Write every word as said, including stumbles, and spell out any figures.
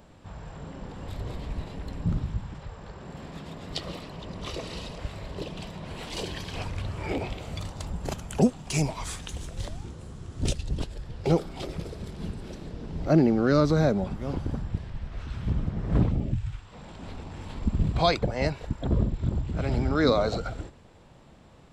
Oh, came off. Nope. I didn't even realize I had one. Go. Pike, man. I didn't even realize it.